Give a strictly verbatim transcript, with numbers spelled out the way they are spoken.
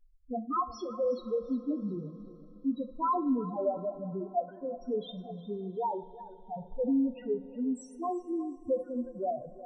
Perhaps it was what he did mean. He deprived me, however, of the exaltation of being right by putting the truth in a slightly different way.